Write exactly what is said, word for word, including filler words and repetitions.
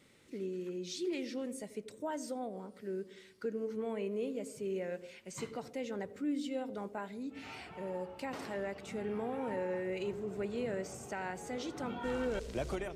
Les Gilets jaunes, ça fait trois ans hein, que, le, que le mouvement est né. Il y a ces, euh, ces cortèges, il y en a plusieurs dans Paris, euh, quatre euh, actuellement, euh, et vous voyez, euh, ça s'agite un peu. La colère